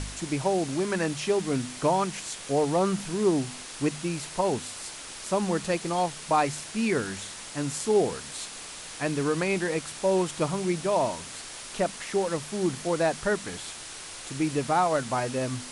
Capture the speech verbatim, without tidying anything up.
to behold women and children gaunched or run through with these posts. Some were taken off by spears and swords, and the remainder exposed to hungry dogs, kept short of food for that purpose, to be devoured by them